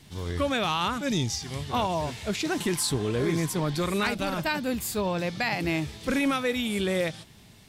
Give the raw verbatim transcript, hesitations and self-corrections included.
Voi. Come va? Benissimo. Oh, è uscito anche il sole, quindi insomma giornata. Hai portato il sole, bene. Primaverile.